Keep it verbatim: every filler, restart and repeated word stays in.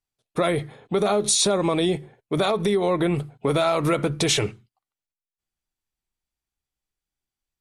Pray, without ceremony, without the organ, without repetition.